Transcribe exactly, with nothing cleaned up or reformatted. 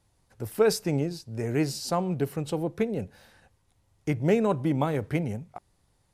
The first thing is there is some difference of opinion. It may not be my opinion.